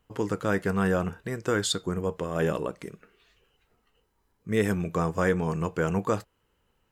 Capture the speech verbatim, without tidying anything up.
lopulta kaiken ajan, niin töissä kuin vapaa-ajallakin. Miehen mukaan vaimo on nopea nukahtamaan